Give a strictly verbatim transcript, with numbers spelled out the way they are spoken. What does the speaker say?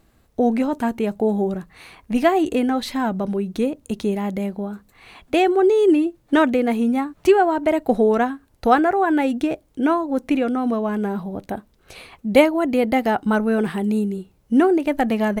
Ũngĩhota atĩa kũhũra? Thigai ĩna ũcamba mũingĩ ĩkĩra ndegwa, ndĩ mũnini no ndĩna hinya, tiwe wa mbere kũhũra, twanarũa aingĩ no gũtirĩ ona ũmwe wanahota. Ndegwa ndĩendaga marũe ona hanini, no nĩgetha ndĩgathe